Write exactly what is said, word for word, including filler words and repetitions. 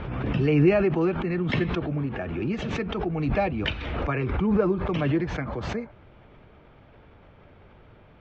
la idea de poder tener un centro comunitario. Y ese centro comunitario para el Club de Adultos Mayores San José